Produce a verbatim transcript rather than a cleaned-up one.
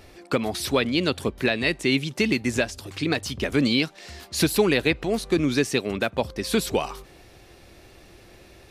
Comment soigner notre planète et éviter les désastres climatiques à venir? Ce sont les réponses que nous essaierons d'apporter ce soir.